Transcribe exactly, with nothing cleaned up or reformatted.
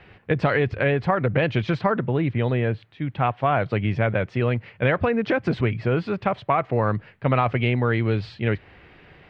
It's hard. It's it's hard to bench. It's just hard to believe he only has two top fives. Like he's had that ceiling, and they're playing the Jets this week, so this is a tough spot for him coming off a game where he was, you know.